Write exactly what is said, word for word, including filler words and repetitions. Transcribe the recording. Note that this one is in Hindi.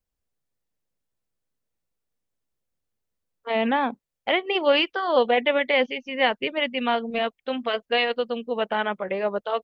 है ना। अरे नहीं, वही तो बैठे बैठे ऐसी चीजें आती है मेरे दिमाग में, अब तुम फंस गए हो तो तुमको बताना पड़ेगा, बताओ